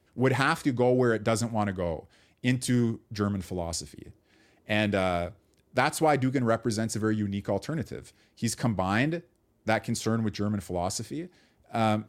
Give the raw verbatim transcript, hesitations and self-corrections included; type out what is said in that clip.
would have to go where it doesn't want to go, into German philosophy. And uh, that's why Dugin represents a very unique alternative. He's combined that concern with German philosophy. Um,